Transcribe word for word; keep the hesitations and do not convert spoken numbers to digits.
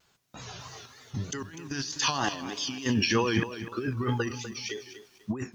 During this time he enjoyed a good relationship with